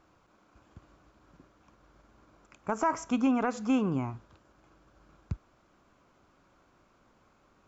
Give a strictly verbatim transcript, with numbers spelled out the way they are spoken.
казахский день рождения